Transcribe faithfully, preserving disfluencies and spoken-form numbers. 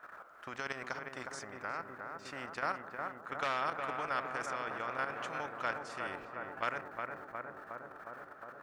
두 절이니까 함께 읽습니다. 시작. 그가 그분 앞에서 연한 초목같이 마른